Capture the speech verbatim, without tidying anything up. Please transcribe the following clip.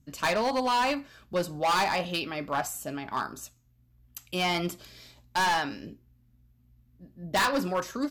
The title of the live was Why I Hate My Breasts and My Arms. And um, that was more truthful